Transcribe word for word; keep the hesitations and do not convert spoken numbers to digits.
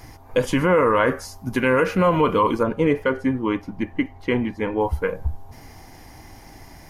Echeverria writes, the generational model is an ineffective way to depict changes in warfare.